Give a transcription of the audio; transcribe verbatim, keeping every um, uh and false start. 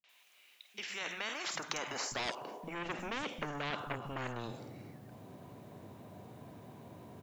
If you had managed to get the stock, you would have made a lot of money.